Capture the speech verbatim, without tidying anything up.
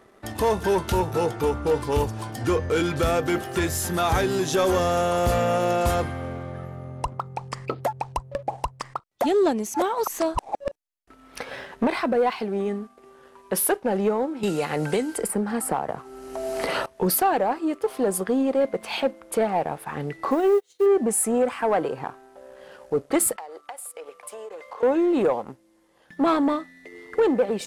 هو هو هو هو هو هو دق الباب بتسمع الجواب. يلا نسمع قصة. مرحبا يا حلوين، قصتنا اليوم هي عن بنت اسمها سارة. وسارة هي طفلة صغيرة بتحب تعرف عن كل شيء بصير حواليها، وبتسأل أسئلة كتيرة كل يوم. ماما وين بعيش